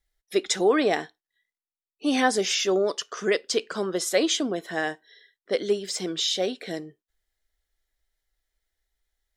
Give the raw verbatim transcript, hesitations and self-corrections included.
Victoria. He has a short, cryptic conversation with her that leaves him shaken.